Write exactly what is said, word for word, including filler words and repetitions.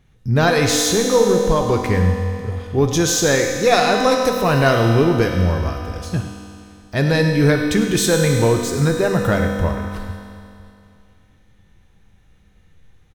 Not a single Republican will just say, yeah, I'd like to find out a little bit more about this. Yeah. And then you have two dissenting votes in the Democratic Party.